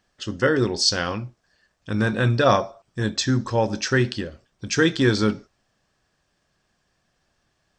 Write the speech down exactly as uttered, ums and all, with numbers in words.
with very little sound, and then end up in a tube called the trachea. The trachea is a